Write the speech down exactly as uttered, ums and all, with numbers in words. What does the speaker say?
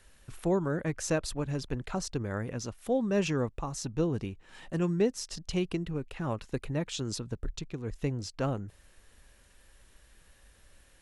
The former accepts what has been customary as a full measure of possibility and omits to take into account the connections of the particular things done.